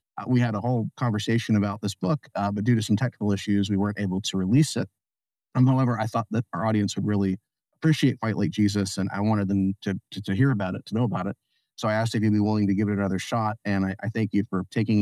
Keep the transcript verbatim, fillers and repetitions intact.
uh, we had a whole conversation about this book, uh, but due to some technical issues, we weren't able to release it. Um, however, I thought that our audience would really appreciate Fight Like Jesus, and I wanted them to, to, to hear about it, to know about it. So I asked if you'd be willing to give it another shot, and I, I thank you for taking